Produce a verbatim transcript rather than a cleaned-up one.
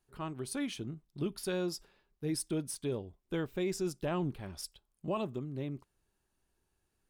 conversation, Luke says, they stood still, their faces downcast. One of them, named